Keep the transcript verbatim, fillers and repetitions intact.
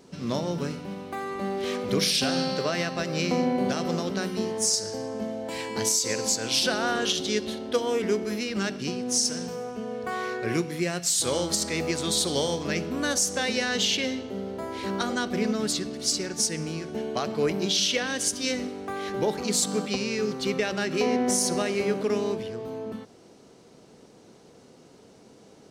новой. Душа твоя по ней давно томится, а сердце жаждет той любви напиться. Любви отцовской, безусловной, настоящей. Она приносит в сердце мир, покой и счастье. Бог искупил тебя навек своею кровью.